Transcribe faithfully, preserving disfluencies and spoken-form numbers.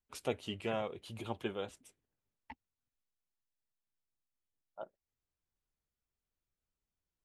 C'est qui, grimpe, qui grimpe l'Everest. Ah,